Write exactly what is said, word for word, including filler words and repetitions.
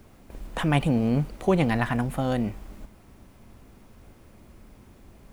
ทำไมถึงพูดอย่างนั้นล่ะคะน้องเฟิร์น